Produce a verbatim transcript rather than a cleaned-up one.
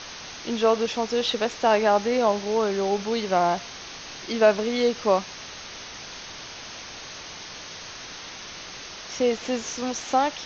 une genre de chanteuse, je sais pas si t'as regardé, en gros le robot il va il va vriller quoi. C'est saison cinq.